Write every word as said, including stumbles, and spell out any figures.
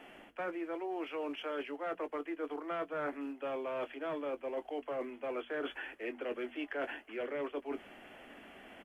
Estadi de Luz, on s'ha jugat el partit de tornada de la final de la Copa de les Cercs entre el Benfica i el Reus Deportiu.